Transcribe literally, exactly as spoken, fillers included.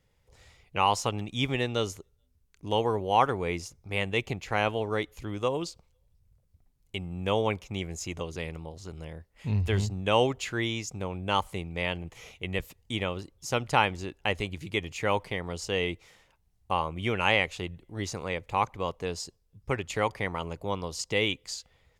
And all of a sudden, even in those lower waterways, man, they can travel right through those, and no one can even see those animals in there. Mm-hmm. There's no trees, no nothing, man. And if, you know, sometimes it, I think if you get a trail camera, say, um, you and I actually recently have talked about this, put a trail camera on like one of those stakes,